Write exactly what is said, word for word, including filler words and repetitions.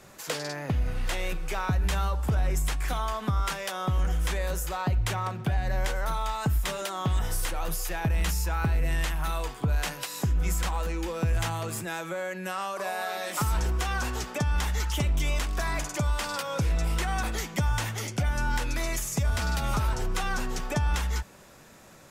Ain't got no place to call my own. Feels like I'm better off alone. So sad inside and hopeless. These Hollywood hoes never notice. I, I, I can't get back on. You're gone, girl, I miss you.